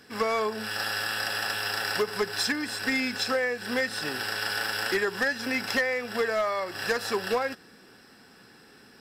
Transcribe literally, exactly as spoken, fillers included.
With a two-speed transmission. It originally came with uh, just a one